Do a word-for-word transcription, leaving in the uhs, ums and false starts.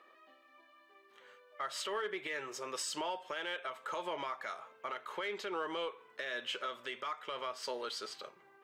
Our story begins on the small planet of Kovomaka, on a quaint and remote edge of the Baklava solar system.